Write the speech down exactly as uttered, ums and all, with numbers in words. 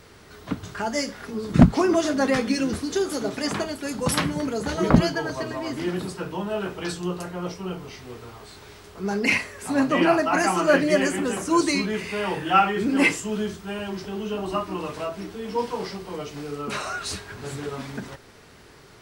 Каде, кој може да реагира у случај за да престане тој говор на омраза на одредена телевизија? Вие веќе сте донеле пресуда, така да што не вршувате нас? Ма не, сме донеле пресуда, ние не сме суди. Судивте, објавивте, осудивте, уште луѓе во затвор да пратите и готово, што тогаш ние да гледаме.